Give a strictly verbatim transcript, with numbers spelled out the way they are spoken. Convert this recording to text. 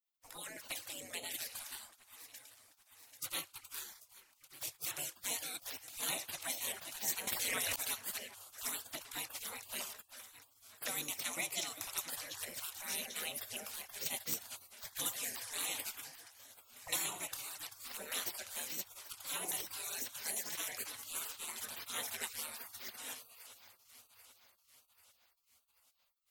for fifteen minutes. During the original conversation, I nineteen sixty-seven, Doctor Ryan now recorded for masterclass how they cause unexpected